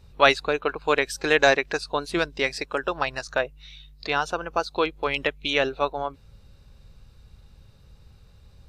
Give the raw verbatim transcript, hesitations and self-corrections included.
Y square equal to four x के लिए directors कौन सी बनती है, एक्स इक्वल टू माइनस का है। तो यहाँ से अपने पास कोई पॉइंट है पी अल्फा कोमा